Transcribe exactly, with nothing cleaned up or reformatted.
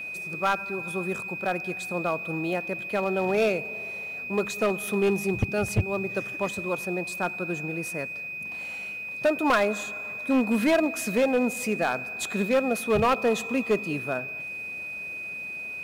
Neste debate eu resolvi recuperar aqui a questão da autonomia, até porque ela não é uma questão de sumenos importância no âmbito da proposta do Orçamento de Estado para dois mil e sete. Tanto mais que um Governo que se vê na necessidade de escrever na sua nota explicativa